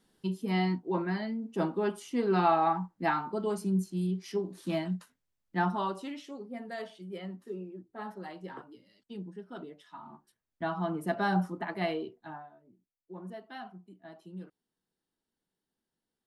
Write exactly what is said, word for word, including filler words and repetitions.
一天我们整个去了两个多星期，十五天。然后其实十五天的时间对于班夫来讲也并不是特别长。然后你在班夫大概呃，我们在班夫呃停留。